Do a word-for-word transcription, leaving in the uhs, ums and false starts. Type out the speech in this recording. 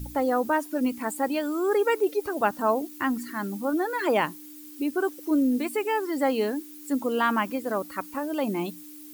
हाथायाव बासफोरनि थासारिया ओरैबायदि गिथाव बाथाव आं सानहरनोनो हाया। बेफोरो खुनबेसे गाज्रि जायो जोंखौ लामा गेजेराव थाबथाहोलायनाय।